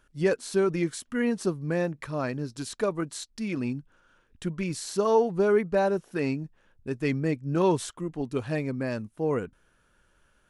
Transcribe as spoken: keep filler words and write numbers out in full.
Yet, sir, the experience of mankind has discovered stealing to be so very bad a thing that they make no scruple to hang a man for it.